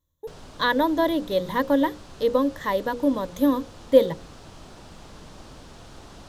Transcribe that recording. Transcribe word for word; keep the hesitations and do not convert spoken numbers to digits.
ଆନନ୍ଦରେ ଗେହ୍ଲା କଲା ଏବଂ ଖାଇବାକୁ ମଧ୍ୟ ଦେଲା।